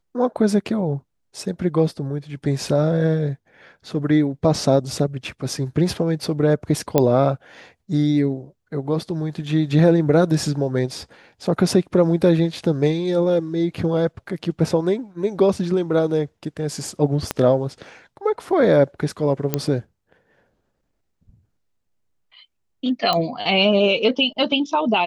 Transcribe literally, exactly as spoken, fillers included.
Uma coisa que eu sempre gosto muito de pensar é sobre o passado, sabe? Tipo assim, principalmente sobre a época escolar. E eu, eu gosto muito de, de relembrar desses momentos. Só que eu sei que para muita gente também ela é meio que uma época que o pessoal nem, nem gosta de lembrar, né? Que tem esses alguns traumas. Como é que foi a época escolar para você? Então, é, eu tenho, eu tenho saudade.